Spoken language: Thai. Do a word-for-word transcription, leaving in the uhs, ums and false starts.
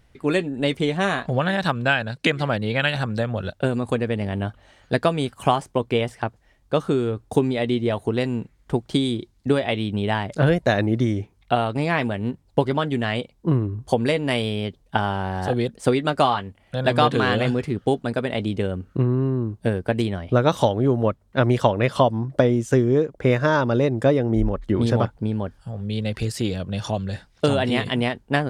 กูเล่นใน พี ห้า ผมว่าน่าจะทำได้นะเกมสมัยนี้ก็น่าจะทำได้หมดแหละเออมันควรจะเป็นอย่างนั้นเนาะแล้วก็มี cross progress ครับก็คือคุณมี ไอ ดี เดียวคุณเล่นทุกที่ด้วย ไอ ดี นี้ได้เอ้ยแต่อันนี้ดีเออง่ายๆเหมือนโปเกมอนยูไนท์ผมเล่นในอ่าสวิตสวิตมาก่อนแล้วก็มาในมือถือปุ๊บมันก็เป็น ไอ ดี เดิมอืมเออก็ดีหน่อยแล้วก็ของอยู่หมดอ่ะมีของในคอมไปซื้อ พี ห้า มาเล่นก็ยังมีหมดอยู่ใช่ป่ะมีหมดผมมีใน พี สี่ ครับในคอมเลยเอออันเนี้ยอันเนี้ยน่า